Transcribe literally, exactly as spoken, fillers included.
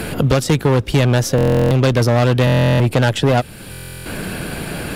Bloodseeker with P M S, anybody does a lot of damage. You can actually out